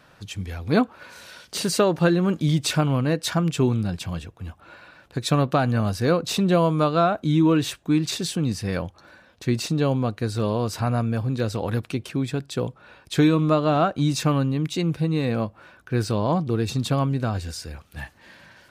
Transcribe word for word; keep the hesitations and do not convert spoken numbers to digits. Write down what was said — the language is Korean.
준비하고요. 칠사오팔님은 이찬원의 참 좋은 날 청하셨군요. 백천오빠 안녕하세요. 친정엄마가 이월 십구일 칠순이세요. 저희 친정엄마께서 사남매 혼자서 어렵게 키우셨죠. 저희 엄마가 이찬원님 찐팬이에요. 그래서 노래 신청합니다 하셨어요. 네.